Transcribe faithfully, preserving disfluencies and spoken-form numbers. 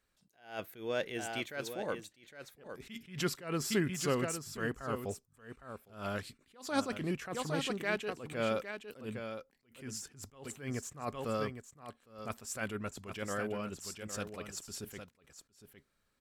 Uh, Fua is uh, detransformed. Is detransformed. He, he just got his suit, he, he so it's suit, very powerful. So it's very powerful. Uh, he, he also has like a new transformation like gadget, a new transformation like a gadget, like a like his his belt like thing. It's not the thing. It's not the not the standard Metsubo Genrai one. It's instead like a specific like a specific